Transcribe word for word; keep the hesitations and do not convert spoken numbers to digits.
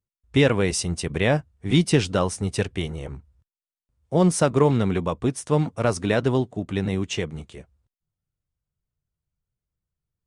первое сентября Витя ждал с нетерпением. Он с огромным любопытством разглядывал купленные учебники.